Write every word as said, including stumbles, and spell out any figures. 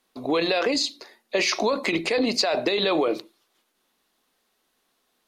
deg wallaɣ-is acku akken kan yettɛedday lawal